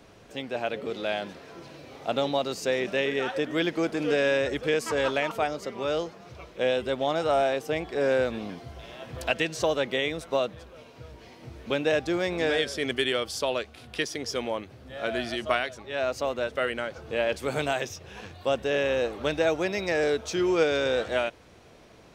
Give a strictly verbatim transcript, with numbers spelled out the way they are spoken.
I think they had a good land. I don't want to say they uh, did really good in the E P S uh, land finals as well. Uh, they won it, I think. Um, I didn't saw their games, but when they're doing... Uh, you may have seen the video of Solik kissing someone yeah, uh, by accident. Yeah, I saw that. It's very nice. Yeah, it's very nice. But uh, when they're winning uh, two... Uh, uh,